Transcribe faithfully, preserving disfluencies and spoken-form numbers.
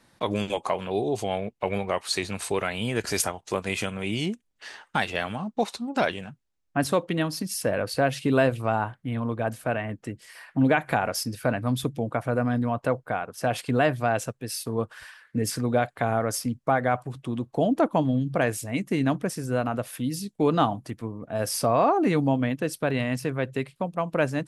algum local novo, algum algum lugar que vocês não foram ainda, que vocês estavam planejando ir, ah, já é uma oportunidade, né? Mas sua opinião sincera, você acha que levar em um lugar diferente, um lugar caro, assim, diferente, vamos supor, um café da manhã de um hotel caro, você acha que levar essa pessoa nesse lugar caro, assim, pagar por tudo, conta como um presente e não precisa dar nada físico ou não? Tipo, é só ali o momento, a experiência e vai ter que comprar um presente